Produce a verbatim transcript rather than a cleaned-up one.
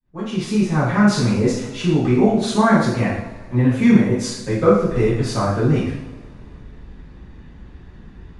When she sees how handsome he is, she will be all smiles again, and in a few minutes they both appear beside the leaf.